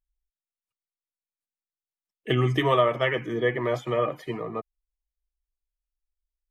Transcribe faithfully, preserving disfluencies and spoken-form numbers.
El último, la verdad, que te diré que me ha sonado a chino, ¿no?